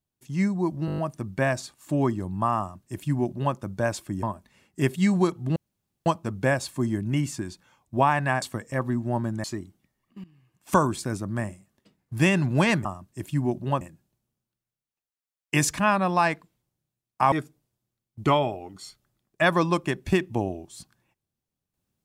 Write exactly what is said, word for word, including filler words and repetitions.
if you would want the best for your mom, if you would want the best for your aunt, if you would want the best for your nieces, why not for every woman that you see? First as a man, then women, if you would want it. It's kind of like if dogs ever look at pit bulls